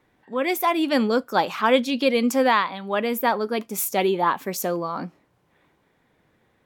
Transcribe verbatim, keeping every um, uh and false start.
What does that even look like? How did you get into that? And what does that look like to study that for so long?